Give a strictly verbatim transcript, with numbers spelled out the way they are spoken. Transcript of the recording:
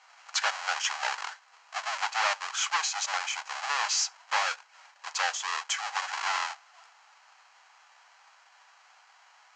It's got a nicer motor. The Diablo Swiss is nicer than this, but it's also a two hundred.